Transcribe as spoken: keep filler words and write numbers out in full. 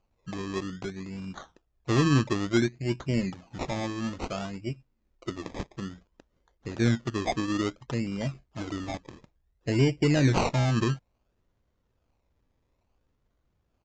Bulunga. Olw'emigolo biri ku butundu nsanvu mu musanvu tebuva kkumi. Era ensolo osuubirwa okutonnya mu lunaku. Olwokuna ne Ssande